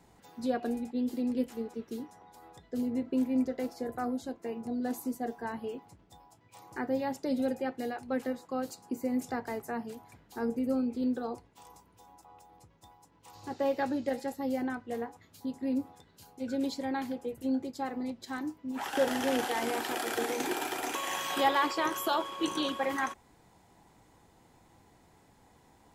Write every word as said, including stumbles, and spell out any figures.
जी आपण whipping cream घेतली होती ती. तुम्ही व्हिपिंग क्रीमचं टेक्स्चर पाहू शकता, एकदम लस्सीसारखं आहे. आता या स्टेजवरती आपल्याला बटरस्कॉच इसेन्स टाकायचा आहे, अगदी दोन तीन ड्रॉप. आता एका बीटरच्या साह्यानं आपल्याला ही क्रीम, हे जे मिश्रण आहे ते तीन ते चार मिनिट छान मिक्स करून घ्यायचं आहे. अशा पद्धतीने याला अशा सॉफ्ट पीक येईपर्यंत